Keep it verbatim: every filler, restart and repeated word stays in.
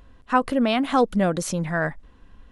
How could a man help noticing her?